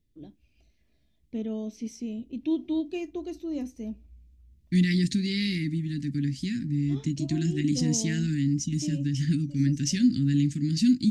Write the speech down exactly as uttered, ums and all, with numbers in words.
Pero sí, sí. ¿Y tú, tú, qué, tú qué estudiaste? Mira, yo estudié bibliotecología, que ¡oh, te titulas de licenciado en Ciencias sí, de la Documentación sí, sí, sí. o de la Información. Y